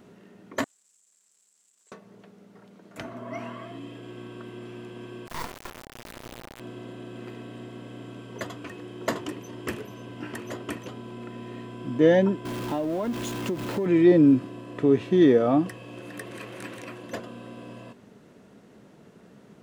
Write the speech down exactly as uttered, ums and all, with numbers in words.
Then I want to put it in to here.